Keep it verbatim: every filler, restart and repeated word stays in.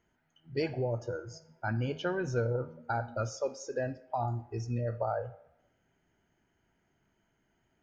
Big Waters, a nature reserve at a subsidence pond is nearby.